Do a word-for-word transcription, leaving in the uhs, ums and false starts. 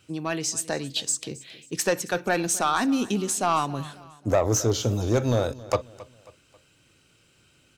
понимались исторически. И, кстати, как правильно, саами или саамы? Да, вы совершенно верно.